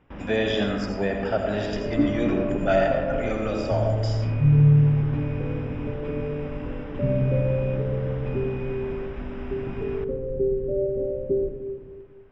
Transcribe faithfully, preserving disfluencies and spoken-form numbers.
Versions were published in Europe by Riolosoft.